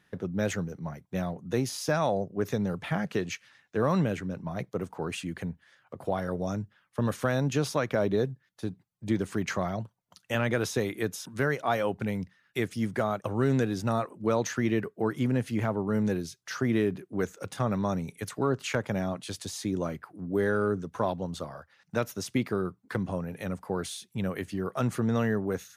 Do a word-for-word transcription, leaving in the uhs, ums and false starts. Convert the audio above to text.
type of measurement mic. Now, they sell within their package their own measurement mic, but of course you can acquire one from a friend, just like I did, to do the free trial. And I got to say, it's very eye-opening if you've got a room that is not well treated, or even if you have a room that is treated with a ton of money. It's worth checking out just to see like where the problems are. That's the speaker component. And of course, you know, if you're unfamiliar with